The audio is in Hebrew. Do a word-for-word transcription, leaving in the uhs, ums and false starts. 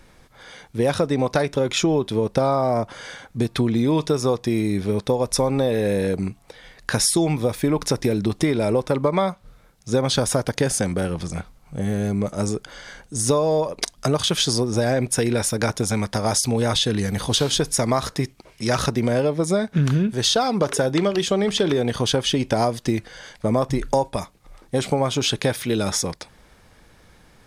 ויחד עם אותה התרגשות ואותה בתוליות הזאת ואותו רצון אה, קסום ואפילו קצת ילדותי לעלות על במה, זה מה שעשה את הקסם בערב הזה. אה, אז זו, אני לא חושב שזה היה אמצעי להשגת איזו מטרה סמויה שלי, אני חושב שצמחתי יחד עם הערב הזה, mm-hmm. ושם בצעדים הראשונים שלי אני חושב שהתאהבתי ואמרתי, אופה, יש פה משהו שכיף לי לעשות.